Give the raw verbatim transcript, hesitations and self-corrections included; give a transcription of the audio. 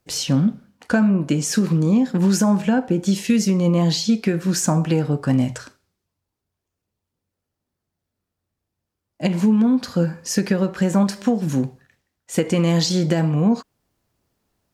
perceptions, comme des souvenirs, vous enveloppent et diffusent une énergie que vous semblez reconnaître. Elle vous montre ce que représente pour vous cette énergie d'amour